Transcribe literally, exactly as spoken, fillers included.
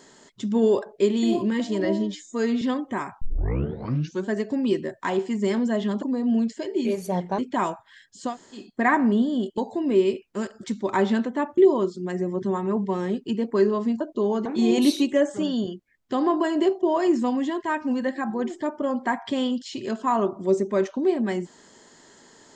Tipo, ele, imagina, a gente foi jantar. A gente foi fazer comida. Aí fizemos a janta comer muito feliz e Exatamente. tal. Só que, pra mim, vou comer, an- tipo, a janta tá pilhoso, mas eu vou tomar meu banho e depois eu vou vir toda. E ele fica assim: toma banho depois, vamos jantar. A comida acabou de ficar pronta, tá quente. Eu falo: você pode comer, mas